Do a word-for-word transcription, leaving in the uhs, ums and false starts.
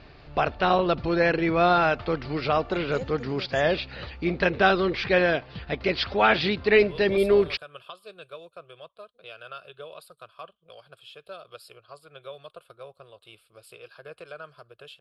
per tal de poder arribar a tots vosaltres, a tots vostès, intentar doncs que aquests quasi trenta minuts. كان من حظي ان الجو كان بيمطر، يعني انا الجو اصلا كان حر واحنا في الشتاء، بس من حظي ان الجو مطر فالجو كان لطيف. بس الحاجات اللي انا ما حبيتهاش